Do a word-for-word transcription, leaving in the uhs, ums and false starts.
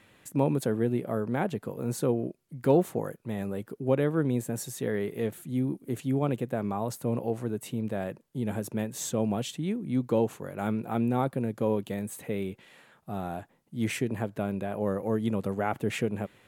moments are really are magical, and so go for it, man. Like whatever means necessary. If you if you want to get that milestone over the team that you know has meant so much to you, you go for it. I'm I'm not gonna go against hey, uh, you shouldn't have done that, or or you know the Raptors shouldn't have.